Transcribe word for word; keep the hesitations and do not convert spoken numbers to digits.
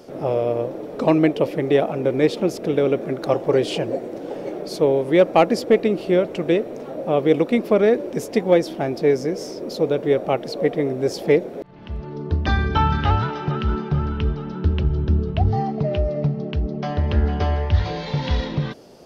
uh, Government of India under National Skill Development Corporation. So we are participating here today. Uh, we are looking for a district-wise franchises so that we are participating in this fair.